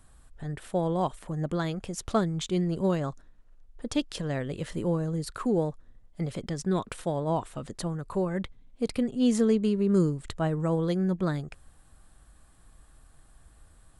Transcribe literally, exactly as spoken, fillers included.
and fall off when the blank is plunged in the oil, particularly if the oil is cool, and if it does not fall off of its own accord, it can easily be removed by rolling the blank.